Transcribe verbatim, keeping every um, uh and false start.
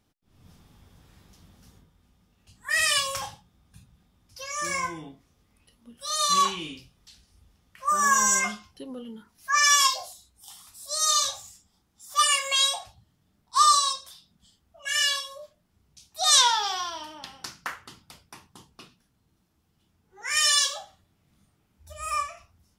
तुम बोलो ना।